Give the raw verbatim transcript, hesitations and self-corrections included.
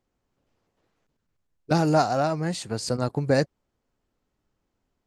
لا لا لا ماشي، بس انا هكون بعت.